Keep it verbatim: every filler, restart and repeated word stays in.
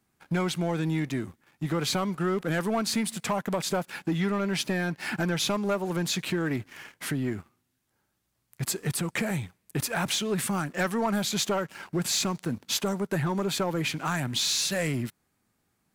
knows more than you do. You go to some group and everyone seems to talk about stuff that you don't understand, and there's some level of insecurity for you. It's, it's okay. It's absolutely fine. Everyone has to start with something. Start with the helmet of salvation. I am saved.